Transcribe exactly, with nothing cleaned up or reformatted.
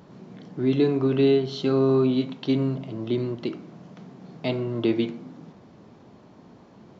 William Goode Seow Yit Kin and Lim Tik En David